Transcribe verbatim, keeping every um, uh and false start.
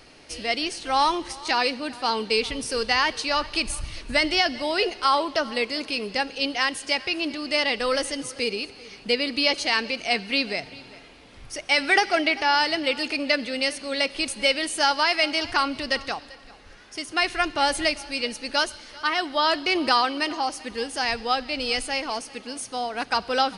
Very strong childhood foundation so that your kids, when they are going out of Little Kingdom in, and stepping into their adolescent spirit, they will be a champion everywhere. So, evada kondittalam Little Kingdom Junior School like kids, they will survive and they will come to the top. So, it's my from personal experience because I have worked in government hospitals, I have worked in E S I hospitals for a couple of